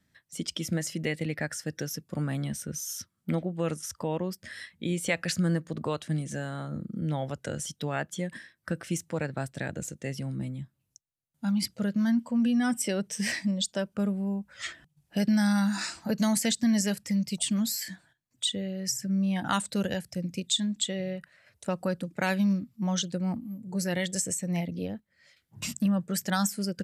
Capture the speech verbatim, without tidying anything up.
Всички сме свидетели как света се променя с много бърза скорост и сякаш сме неподготвени за новата ситуация. Какви според вас трябва да са тези умения? Ами според мен комбинация от неща. Първо една, едно усещане за автентичност, че самия автор е автентичен, че това, което правим, може да го зарежда с енергия. Има пространство за